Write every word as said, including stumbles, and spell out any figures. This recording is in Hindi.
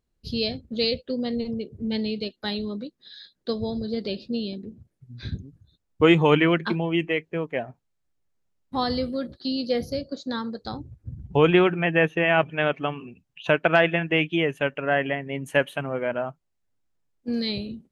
की है। रेड टू मैंने मैं नहीं देख पाई हूँ अभी, तो वो मुझे देखनी है अभी। कोई हॉलीवुड की मूवी देखते हो क्या? हॉलीवुड की जैसे कुछ नाम बताओ। हॉलीवुड में जैसे आपने मतलब शटर आइलैंड देखी है? शटर आइलैंड, इंसेप्शन वगैरह। नहीं।